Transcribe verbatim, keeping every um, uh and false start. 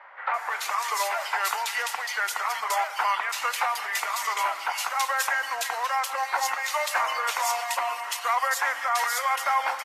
Pensándolo, llevo tiempo intentándolo, mami estoy tan mirándolo. Sabe que tu corazón conmigo te hace bamba, sabe que esta beba está